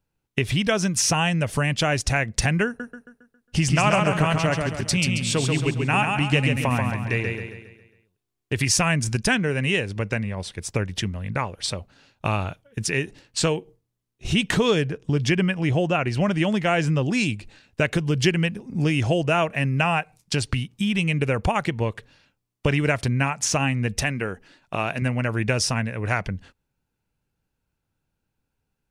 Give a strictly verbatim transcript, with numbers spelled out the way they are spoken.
If he doesn't sign the franchise tag tender, he's, he's not, not under contract, contract with the team, team so, so he would, would not be getting, getting fined daily. If he signs the tender, then he is, but then he also gets thirty-two million dollars. So uh, it's it. So he could legitimately hold out. He's one of the only guys in the league that could legitimately hold out and not just be eating into their pocketbook, but he would have to not sign the tender. Uh, and then whenever he does sign it, it would happen.